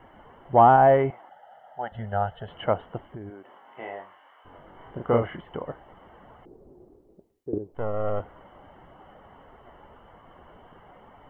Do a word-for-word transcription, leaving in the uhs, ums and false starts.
Why would you not just trust the food in the grocery store? Shouldn't, uh,